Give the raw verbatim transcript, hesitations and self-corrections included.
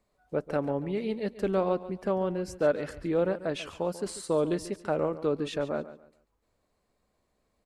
و تمامی این اطلاعات می توانست در اختیار اشخاص ثالثی قرار داده شود.